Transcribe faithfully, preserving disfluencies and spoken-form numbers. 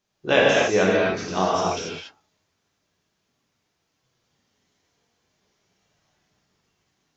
Let's see the answer.